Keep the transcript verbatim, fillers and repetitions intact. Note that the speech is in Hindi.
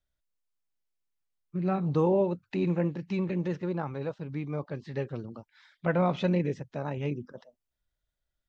मतलब आप दो तीन कंट्री तीन कंट्रीज के भी नाम ले लो फिर भी मैं कंसिडर कर लूंगा, बट मैं ऑप्शन नहीं दे सकता ना, यही दिक्कत है.